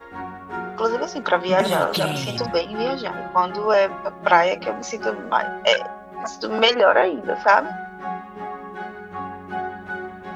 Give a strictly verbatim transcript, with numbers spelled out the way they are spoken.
Inclusive, assim, pra viajar, eu já me sinto bem em viajar. E quando é pra praia que eu me sinto mais, é, me sinto melhor ainda, sabe?